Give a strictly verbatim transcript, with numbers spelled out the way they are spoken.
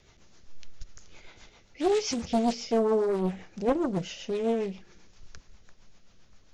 Песенки веселые для малышей.